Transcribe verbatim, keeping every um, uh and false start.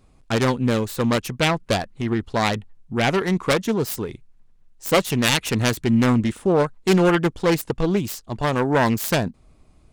"I don't know so much about that," he replied, rather incredulously. "Such an action has been known before in order to place the police upon a wrong scent."